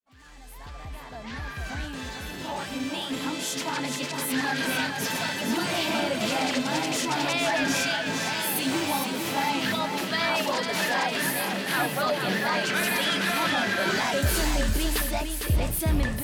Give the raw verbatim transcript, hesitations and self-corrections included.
They tell me be sexy, they tell me be